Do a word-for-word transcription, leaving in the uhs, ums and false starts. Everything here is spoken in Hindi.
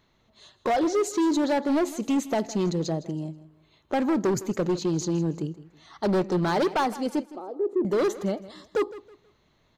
कॉलेजेस चेंज हो जाते हैं, सिटीज तक चेंज हो जाती हैं, पर वो दोस्ती कभी चेंज नहीं होती। अगर तुम्हारे पास भी ऐसे पागल से दोस्त है तो